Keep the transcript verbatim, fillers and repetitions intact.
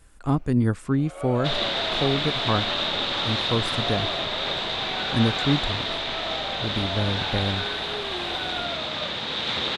Up in your free forest, cold at heart and close to death, and the treetops will be very bare.